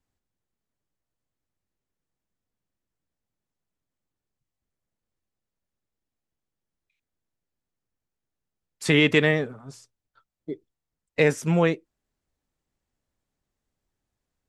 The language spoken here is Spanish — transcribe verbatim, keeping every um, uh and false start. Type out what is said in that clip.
Sí, tiene, es muy,